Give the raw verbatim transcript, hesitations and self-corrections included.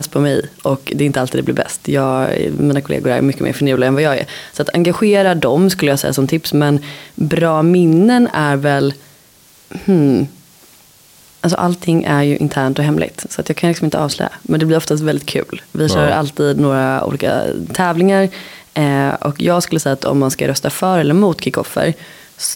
på mig och det är inte alltid det blir bäst. Jag, mina kollegor är mycket mer finurliga än vad jag är. Så att engagera dem skulle jag säga som tips. Men bra minnen är väl... Hmm, alltså allting är ju internt och hemligt. Så att jag kan liksom inte avslöja. Men det blir oftast väldigt kul. Vi kör ja. alltid några olika tävlingar. Eh, och jag skulle säga att om man ska rösta för eller mot kickoffer